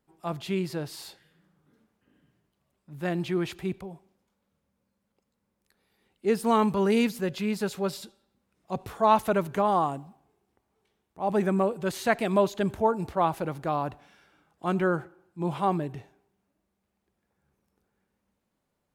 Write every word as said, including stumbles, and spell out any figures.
of Jesus than Jewish people. Islam believes that Jesus was a prophet of God, probably the, mo- the second most important prophet of God under Muhammad.